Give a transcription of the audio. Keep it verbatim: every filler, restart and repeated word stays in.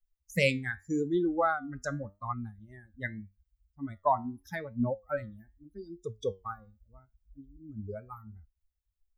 เซ็งอ่ะคือไม่รู้ว่ามันจะหมดตอนไหนอ่ะอย่างสมัยก่อนไข้หวัดนกอะไรอย่างเงี้ยมันก็ยังจบๆไปแต่ว่าอันนี้มันเหมือนเรื้อรังอ่ะ